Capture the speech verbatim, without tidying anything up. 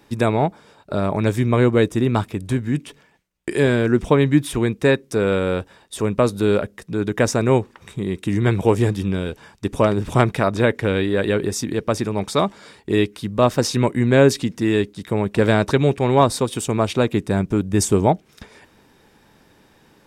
évidemment. Euh, on a vu Mario Balotelli marquer deux buts. Euh, le premier but sur une tête, euh, sur une passe de, de, de Cassano, qui, qui lui-même revient d'une, des, problèmes, des problèmes cardiaques euh, il n'y a, a, a, a pas si longtemps que ça, et qui bat facilement Hummels, qui, était, qui, qui avait un très bon tournoi, sauf sur ce match-là qui était un peu décevant.